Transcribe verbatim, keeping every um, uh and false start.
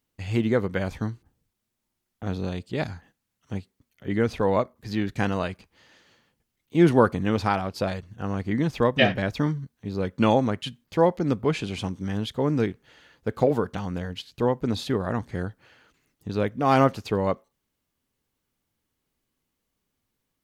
hey, do you have a bathroom? I was like, yeah. I'm like, are you going to throw up? Because he was kind of like, he was working. It was hot outside. I'm like, are you going to throw up yeah. in the bathroom? He's like, no. I'm like, just throw up in the bushes or something, man. Just go in the, the culvert down there. Just throw up in the sewer. I don't care. He's like, no, I don't have to throw up.